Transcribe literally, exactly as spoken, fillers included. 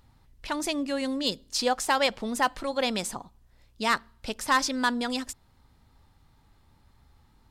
평생교육 및 지역사회 봉사 프로그램에서 약 백사십만 명의 학생